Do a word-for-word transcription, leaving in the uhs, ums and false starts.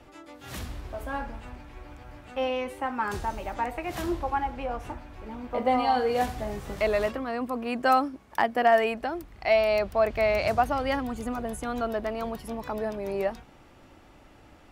¿Pasa algo? Eh, Samantha, mira, parece que estás un poco nerviosa. Un poco... He tenido días tensos. El electro me dio un poquito alteradito eh, porque he pasado días de muchísima tensión donde he tenido muchísimos cambios en mi vida.